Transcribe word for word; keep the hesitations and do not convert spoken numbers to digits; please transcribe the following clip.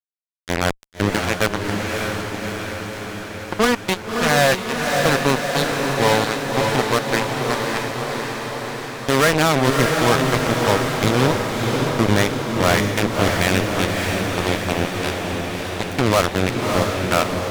Right now I'm looking for something called Fuel to make like endpoint management. I do a lot of really cool stuff.